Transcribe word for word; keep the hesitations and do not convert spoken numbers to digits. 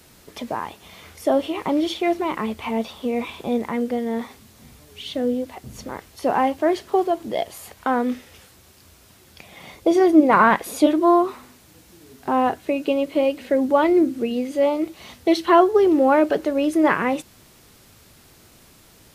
to buy. So here, I'm just here with my iPad here, and I'm gonna show you PetSmart. So I first pulled up this. Um, this is not suitable uh, for your guinea pig for one reason. There's probably more, but the reason that I